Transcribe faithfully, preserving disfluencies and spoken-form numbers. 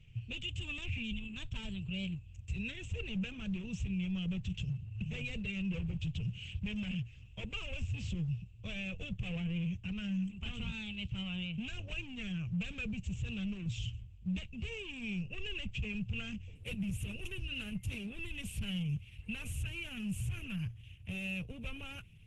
Betutu no hwini na thousand kura Nesi ni bema de usi ni ma betutu. Beye de ende betutu. Bema oba wasi so eh o paware ana patwa me paware. Na wanya bema bi ti se na nose. De de woni na twempna edise woni na nante woni ni san na science sana eh obama